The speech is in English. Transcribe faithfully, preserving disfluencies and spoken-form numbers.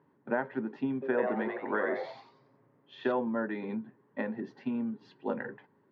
But after the team failed to make the race, Shell Murdine and his team splintered.